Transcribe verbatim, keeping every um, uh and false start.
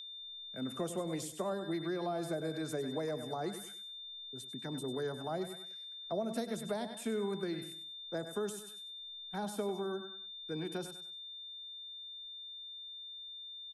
And of course, when we start, we realize that it is a way of life. This becomes a way of life. I want to take us back to the that first Passover, the New Testament.